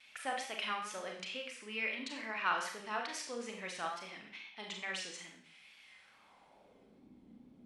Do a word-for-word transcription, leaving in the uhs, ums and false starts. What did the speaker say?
accepts the counsel and takes Lear into her house without disclosing herself to him, and nurses him.